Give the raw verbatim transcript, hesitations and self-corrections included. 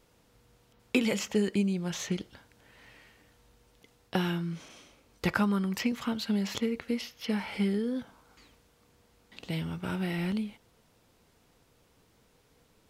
et eller andet sted ind i mig selv, um, der kommer nogle ting frem, som jeg slet ikke vidste, jeg havde. Lad mig bare være ærlig.